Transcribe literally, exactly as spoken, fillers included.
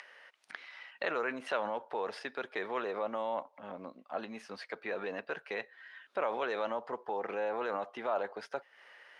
E loro iniziavano a opporsi perché volevano, eh, all'inizio non si capiva bene perché, però volevano proporre, volevano attivare questa